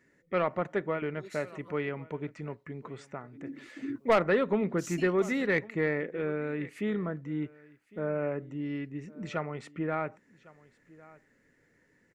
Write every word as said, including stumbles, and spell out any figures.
Però a parte quello, in Questo effetti, poi è un pochettino più incostante. Guarda, io comunque ti sì, devo sì. dire che eh, i film di, eh, di- di- diciamo, ispirati